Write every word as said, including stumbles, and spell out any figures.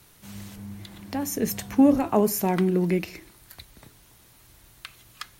Das ist pure Aussagenlogik.